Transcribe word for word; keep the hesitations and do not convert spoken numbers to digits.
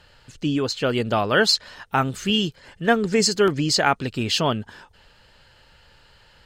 fifty Australian dollars ang fee ng visitor visa application.